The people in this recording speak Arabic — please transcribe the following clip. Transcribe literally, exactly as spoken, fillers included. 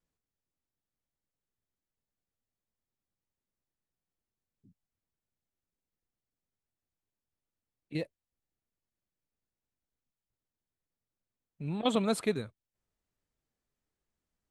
يا- معظم الناس كده.